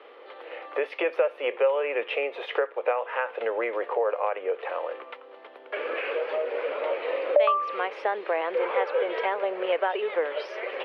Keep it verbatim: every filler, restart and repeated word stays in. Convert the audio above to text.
This gives us the ability to change the script without having to re-record audio talent. Thanks, my son Brandon has been telling me about Uverse.